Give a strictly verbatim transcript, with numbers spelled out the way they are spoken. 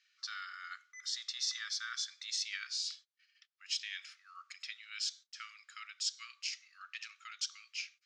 to C T C S S and D C S, which stand for Continuous Tone Coded Squelch or Digital Coded Squelch.